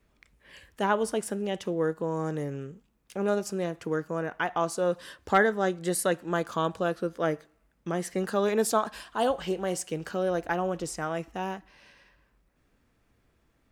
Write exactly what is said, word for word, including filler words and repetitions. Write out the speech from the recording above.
that was like something I had to work on, and I know that's something I have to work on. And I also, part of like just like my complex with like my skin color, and it's not, I don't hate my skin color, like I don't want to sound like that,